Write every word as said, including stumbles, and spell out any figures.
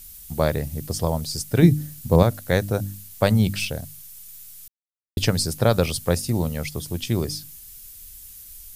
в баре, и, по словам сестры, была какая-то поникшая. Причем сестра даже спросила у нее, что случилось.